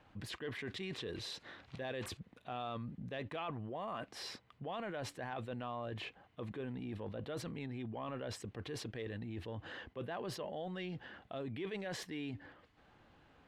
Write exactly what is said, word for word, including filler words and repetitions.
Scripture teaches that it's um, that God wants wanted us to have the knowledge of good and evil. That doesn't mean he wanted us to participate in evil, but that was the only uh, giving us the